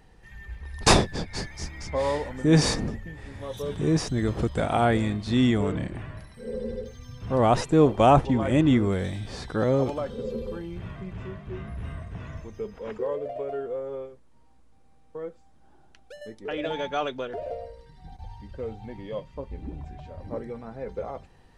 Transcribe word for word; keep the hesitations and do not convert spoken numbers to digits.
This, this nigga put the I N G on it. Bro, I still bop you like anyway, scrub. I like the supreme pizza with the uh, garlic butter uh, crust. How you know we got garlic butter? Because nigga, y'all fucking pizza shop. How do y'all not have that option?